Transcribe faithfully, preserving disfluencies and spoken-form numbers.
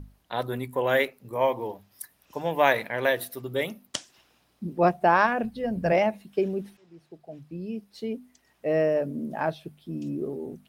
Ah, do Nicolai Gogol. Como vai, Arlete? Tudo bem? Boa tarde, André. Fiquei muito feliz com o convite. É, acho que o